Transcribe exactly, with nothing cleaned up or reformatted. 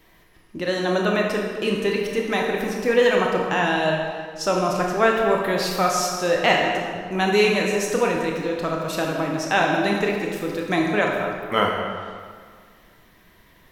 grejerna, men de är typ inte riktigt med. Det finns teorier om att de är som någon slags White Walkers fast eld. Men det, är ingen, det står inte riktigt uttalat vad Shadowbinders är, men det är inte riktigt fullt ut människor i alla fall. Nej.